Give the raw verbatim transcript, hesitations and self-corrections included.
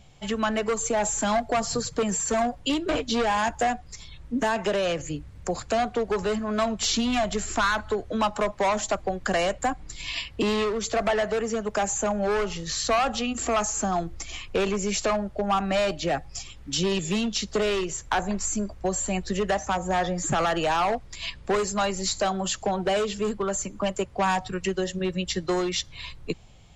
de uma negociação com a suspensão imediata da greve. Portanto, o governo não tinha, de fato, uma proposta concreta e os trabalhadores em educação hoje, só de inflação, eles estão com a média de vinte e três a vinte e cinco por cento de defasagem salarial, pois nós estamos com dez vírgula cinquenta e quatro por cento de dois mil e vinte e dois e